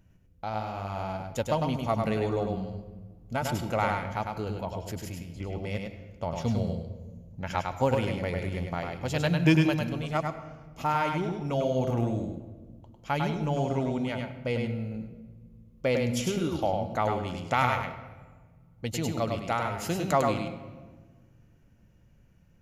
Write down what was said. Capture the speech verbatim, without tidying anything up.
จะต้องมีความเร็วลมณศูนย์กลางครับเกินกว่าหกสิบสี่กิโลเมตรต่อชั่วโมงนะครับก็เรียงไปเรียงไปเพราะฉะนั้นดึงมาถึงตรงนี้ครับพายุโนรูพายุโนรูเนี่ยเป็นเป็นชื่อของเกาหลีใต้เป็นชื่อของเกาหลีใต้ซึ่งเกาหลี